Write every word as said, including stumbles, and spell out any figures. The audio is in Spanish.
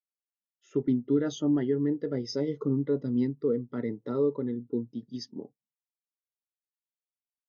Su pintura son mayormente paisajes con un tratamiento emparentado con el puntillismo.